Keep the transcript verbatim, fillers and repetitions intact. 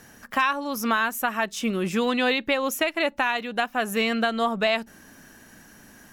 Carlos Massa Ratinho Júnior e pelo secretário da Fazenda, Norberto